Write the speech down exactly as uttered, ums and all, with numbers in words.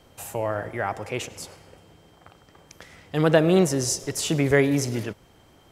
for your applications. And what that means is it should be very easy to deploy.